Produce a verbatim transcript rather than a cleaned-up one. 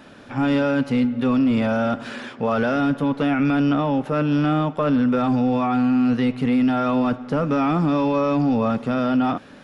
الحياة الدنيا ولا تطع من أغفلنا قلبه عن ذكرنا واتبع هواه وكان